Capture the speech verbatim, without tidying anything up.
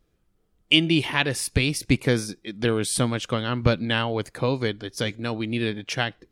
Indy had a space because there was so much going on, but now with COVID, it's like, no, we needed to attract